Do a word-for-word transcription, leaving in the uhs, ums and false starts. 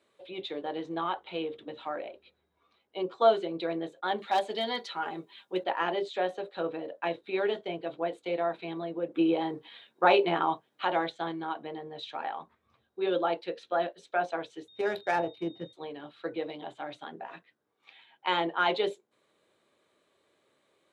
future that is not paved with heartache. In closing, during this unprecedented time with the added stress of COVID, I fear to think of what state our family would be in right now had our son not been in this trial. We would like to expl- express our sincerest gratitude to Selena for giving us our son back. And I just